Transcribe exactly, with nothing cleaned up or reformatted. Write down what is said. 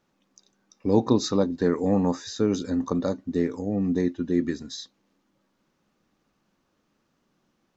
Locals select their own officers and conduct their own day-to-day business.